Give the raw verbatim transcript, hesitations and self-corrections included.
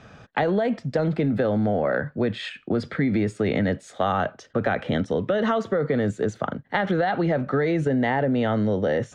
I liked Duncanville more, which was previously in its slot, but got canceled. But Housebroken is, is fun. After that, we have Grey's Anatomy on the list.